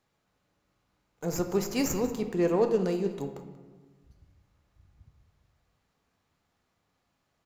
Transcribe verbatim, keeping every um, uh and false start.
запусти звуки природы на ютуб